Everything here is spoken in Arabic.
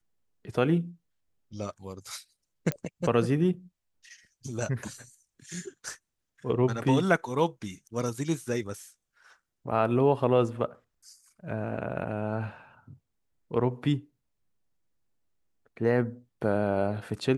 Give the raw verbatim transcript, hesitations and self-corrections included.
ايطالي؟ لا برضه. برازيلي؟ لا. ما انا اوروبي؟ بقول لك اوروبي، برازيلي ازاي بس؟ مع اللي هو خلاص بقى. آه... اوروبي. لعب آه، في تشيلسي.